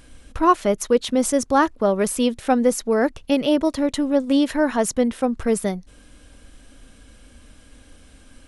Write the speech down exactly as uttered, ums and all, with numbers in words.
Profits which Missus Blackwell received from this work enabled her to relieve her husband from prison.